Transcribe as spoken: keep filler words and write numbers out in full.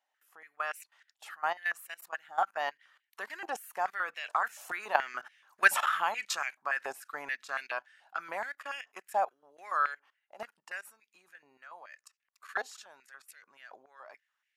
Free West trying to assess what happened, they're going to discover that our freedom was hijacked by this green agenda. America, it's at war, and it doesn't even know it. Christians are certainly at war